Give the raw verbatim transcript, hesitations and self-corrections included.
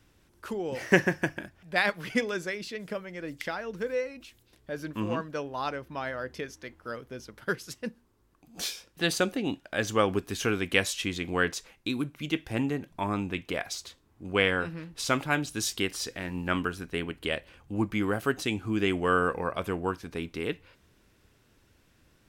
Cool. That realization coming at a childhood age has informed mm-hmm. a lot of my artistic growth as a person. There's something as well with the sort of the guest choosing where it's it would be dependent on the guest, where mm-hmm. sometimes the skits and numbers that they would get would be referencing who they were or other work that they did.